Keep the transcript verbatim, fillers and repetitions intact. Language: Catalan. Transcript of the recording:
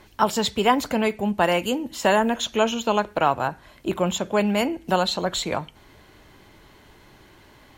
Els aspirants que no hi compareguin seran exclosos de la prova i, conseqüentment, de la selecció.